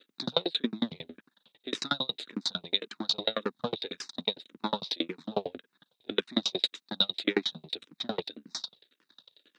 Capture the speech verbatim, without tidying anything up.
To those who knew him, his silence concerning it was a louder protest against the policy of Laud than the fiercest denunciations of the Puritans.